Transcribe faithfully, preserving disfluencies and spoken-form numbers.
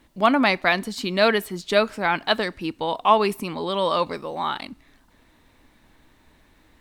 One of my friends said she noticed his jokes around other people always seem a little over the line.